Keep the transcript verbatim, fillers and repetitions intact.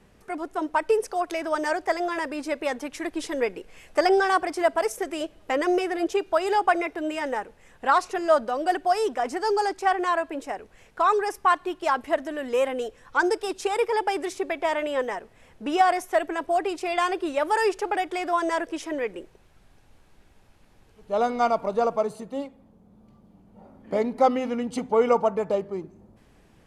ప్రభుత్వం పట్టించుకోవట్లేదు అన్నారు తెలంగాణ బీజేపీ అధ్యక్షుడు కిషన్ రెడ్డి. తెలంగాణ ప్రజల పరిస్థితి పెనం మీద నుంచి పొయ్యిలో పడినట్టుంది అన్నారు. రాష్ట్రంలో దొంగలు పోయి గజ దొంగలు వచ్చారని ఆరోపించారు. కాంగ్రెస్ పార్టీకి అభ్యర్థులు లేరని, అందుకే చేరికలపై దృష్టి పెట్టారని అన్నారు. బీఆర్ఎస్ తరపున పోటీ చేయడానికి ఎవరూ ఇష్టపడట్లేదు అన్నారు కిషన్ రెడ్డి. తెలంగాణ ప్రజల పరిస్థితి పెంక మీద నుంచి పొయ్యిలో పడ్డట్టు అయిపోయింది.